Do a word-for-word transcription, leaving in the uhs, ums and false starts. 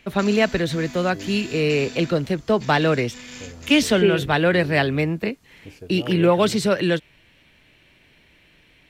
Familia, pero sobre todo aquí eh, el concepto valores. ¿Qué son sí. los valores realmente? Y, y luego si son los